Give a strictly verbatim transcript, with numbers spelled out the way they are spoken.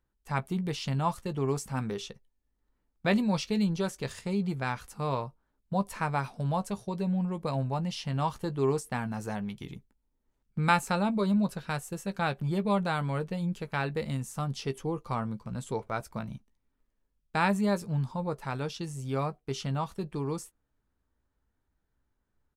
تبدیل به شناخت درست هم بشه. ولی مشکل اینجاست که خیلی وقتها ما توهمات خودمون رو به عنوان شناخت درست در نظر میگیریم. مثلا با یه متخصص قلب یه بار در مورد این که قلب انسان چطور کار میکنه صحبت کنین. بعضی از اونها با تلاش زیاد به شناخت درست